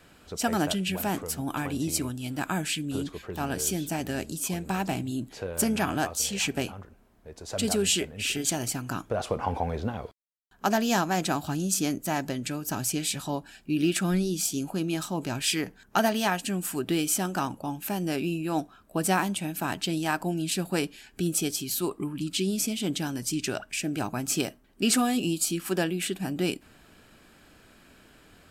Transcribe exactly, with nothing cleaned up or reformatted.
香港的政治犯从二零一九年的二十名到了现在的一千八百名，增长了七十倍。这就是时下的香港。澳大利亚外长黄英贤在本周早些时候与黎崇恩一行会面后表示，澳大利亚政府对香港广泛的运用国家安全法镇压公民社会，并且起诉如黎智英先生这样的记者，深表关切。黎崇恩与其父的律师团队